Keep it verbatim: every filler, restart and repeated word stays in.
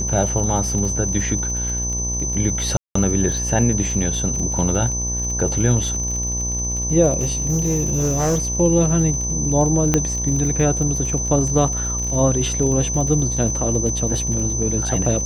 performansımızda düşüklük sağlanabilir. Sen ne düşünüyorsun bu konuda? Katılıyor musun? Ya şimdi e, ağır sporlar hani normalde biz gündelik hayatımızda çok fazla ağır işle uğraşmadığımız için, yani tarlada çalışmıyoruz, böyle çapa Aynen.